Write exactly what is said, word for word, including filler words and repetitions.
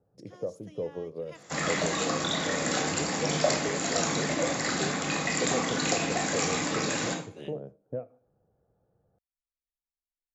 Ik zag iets over uh, dat het ja.